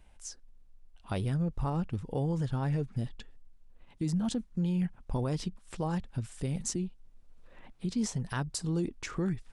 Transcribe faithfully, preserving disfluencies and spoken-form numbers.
I am a part of all that I have met. It is not a mere poetic flight of fancy. It is an absolute truth.